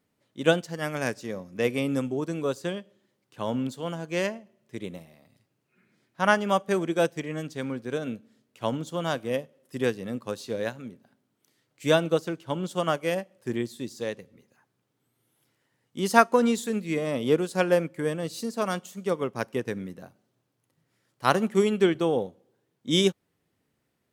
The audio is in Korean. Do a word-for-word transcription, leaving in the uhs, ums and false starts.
이런 찬양을 하지요. 내게 있는 모든 것을 겸손하게 드리네. 하나님 앞에 우리가 드리는 제물들은 겸손하게 드려지는 것이어야 합니다. 귀한 것을 겸손하게 드릴 수 있어야 됩니다. 이 사건이 있은 뒤에 예루살렘 교회는 신선한 충격을 받게 됩니다. 다른 교인들도 이